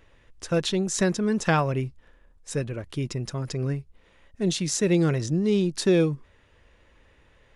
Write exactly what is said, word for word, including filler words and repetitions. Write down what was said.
"Touching sentimentality," said Rakitin tauntingly. "And she's sitting on his knee, too."